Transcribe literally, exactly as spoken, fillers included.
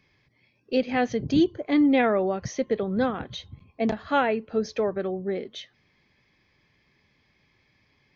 It has a deep and narrow occipital notch and a high postorbital ridge.